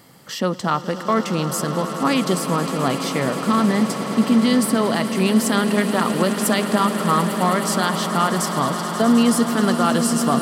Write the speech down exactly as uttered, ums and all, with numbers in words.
show topic, or dream symbol, or you just want to like, share, or comment, you can do so at dreamsounder dot wixsite dot com forward slash goddess vault. The music from the Goddess Vault